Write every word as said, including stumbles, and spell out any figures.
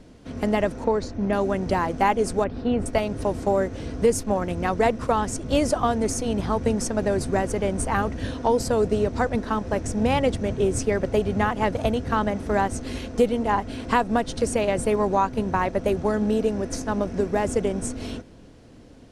and that, of course, no one died. That is what he's thankful for this morning. Now, Red Cross is on the scene helping some of those residents out. Also, the apartment complex management is here, but they did not have any comment for us, didn't uh, have much to say as they were walking by, but they were meeting with some of the residents